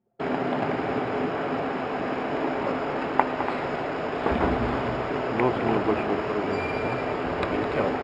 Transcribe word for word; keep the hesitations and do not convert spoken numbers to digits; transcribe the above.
Нос небольшой.